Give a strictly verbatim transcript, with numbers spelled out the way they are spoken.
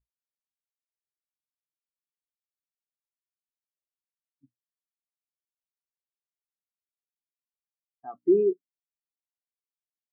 Tapi